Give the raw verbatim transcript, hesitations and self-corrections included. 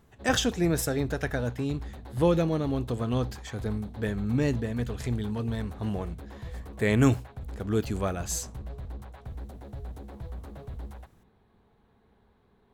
איך שותלים מסרים תת-הכרתיים ועוד המון המון תובנות שאתם באמת באמת הולכים ללמוד מהם המון. תהנו, קבלו את יובל אס.